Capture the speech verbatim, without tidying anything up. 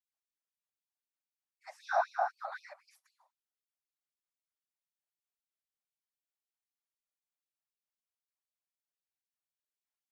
Esa no la había visto.